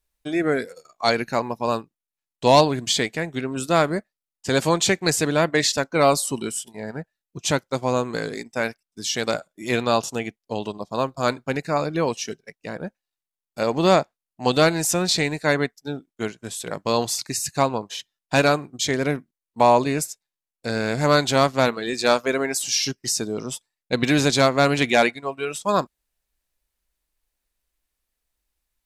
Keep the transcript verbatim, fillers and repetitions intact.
böyle ayrı kalma falan doğal bir şeyken günümüzde abi telefon çekmese bile beş dakika rahatsız oluyorsun yani. Uçakta falan böyle internet gitti ya da yerin altına git olduğunda falan pan- panik hali oluşuyor direkt yani. E, bu da modern insanın şeyini kaybettiğini gö- gösteriyor. Bağımsızlık hissi kalmamış. Her an bir şeylere bağlıyız. E, hemen cevap vermeliyiz. Cevap veremeyince suçluluk hissediyoruz. E, biri bize cevap vermeyince gergin oluyoruz falan.